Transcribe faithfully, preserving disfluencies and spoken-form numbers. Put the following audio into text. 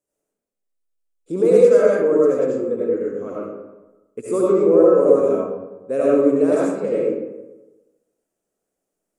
He may attract more attention than your honey. It's looking more and more, though, that I will be nasty